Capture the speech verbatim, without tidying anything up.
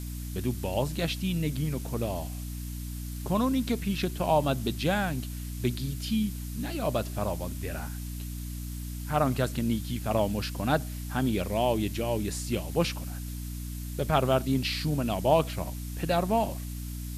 بدو بازگشتی نگین و کلاه. کنون این که پیش تو آمد به جنگ، به گیتی نیابد فراوان درنگ. هر آن کس که نیکی فراموش کند، همی رای جای سیاوش کند. به پروردین شوم ناباک را پدروار،